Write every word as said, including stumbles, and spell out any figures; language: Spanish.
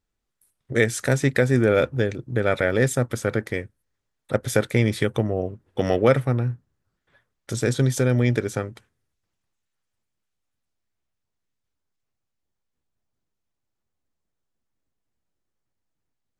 Es casi, casi de la, de, de la realeza, a pesar de que, a pesar que inició como, como huérfana. Entonces es una historia muy interesante.